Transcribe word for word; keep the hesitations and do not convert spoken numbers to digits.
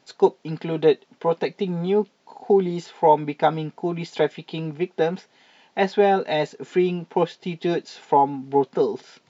Scope included protecting new coolies from becoming coolies trafficking victims as well as freeing prostitutes from brothels